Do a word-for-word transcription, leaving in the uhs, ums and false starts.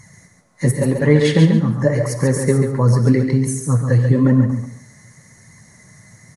a celebration of the expressive possibilities of the human